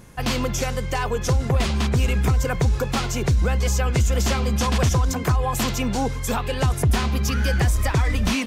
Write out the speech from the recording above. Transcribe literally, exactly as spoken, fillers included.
你们全都带回中国，一律胖起来不可放弃，软件像绿水的向你中国，说唱靠网速进步，最好给老子躺平经典，但是在二零一。